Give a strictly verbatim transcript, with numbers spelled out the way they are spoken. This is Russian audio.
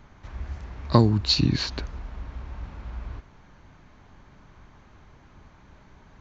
аутист